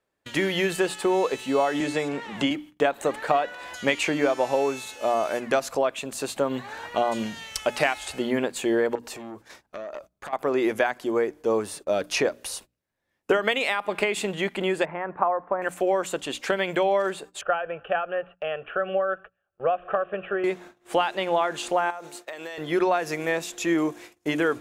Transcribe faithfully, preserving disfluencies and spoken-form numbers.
Do use this tool if you are using deep depth of cut. Make sure you have a hose uh, and dust collection system um, attached to the unit so you're able to uh, properly evacuate those uh, chips. There are many applications you can use a hand power planer for, such as trimming doors, scribing cabinets and trim work, rough carpentry, flattening large slabs, and then utilizing this to either